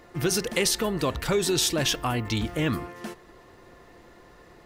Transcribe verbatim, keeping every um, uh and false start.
Visit eskom dot co za slash I D M.